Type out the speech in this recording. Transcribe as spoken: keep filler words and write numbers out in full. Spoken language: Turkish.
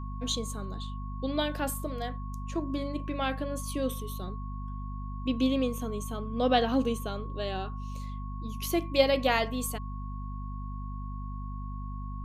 insanlar. Bundan kastım ne? Çok bilindik bir markanın C E O'suysan, bir bilim insanıysan, Nobel aldıysan veya yüksek bir yere geldiysen